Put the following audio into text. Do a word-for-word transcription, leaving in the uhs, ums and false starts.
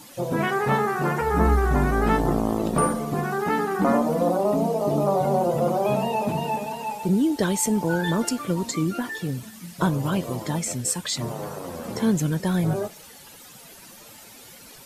The new Dyson Ball Multi-Floor two Vacuum. Unrivaled Dyson suction. Turns on a dime.